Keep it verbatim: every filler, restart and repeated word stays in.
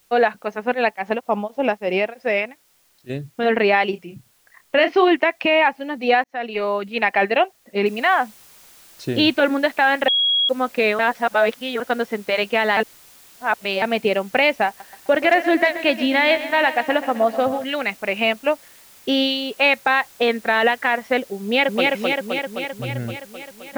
o las cosas sobre la casa de los famosos, la serie de R C N, Sí. bueno, el reality. Resulta que hace unos días salió Gina Calderón, eliminada, y Sí. todo el mundo estaba en re- como que una zapabequillo cuando se entere que a la a Bea metieron presa, porque resulta que Gina entra a la casa de los famosos un lunes, por ejemplo, y Epa entra a la cárcel un miércoles, miércoles, miércoles, miércoles, Ujú. miércoles, miércoles.